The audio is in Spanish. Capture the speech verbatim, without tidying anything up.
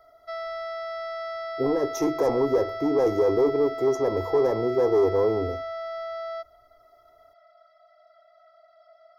Una chica muy activa y alegre que es la mejor amiga de Heroine.